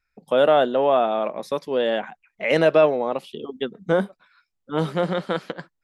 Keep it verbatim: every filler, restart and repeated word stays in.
القاهرة اللي هو رقصات وعنبة وما اعرفش ايه وكده.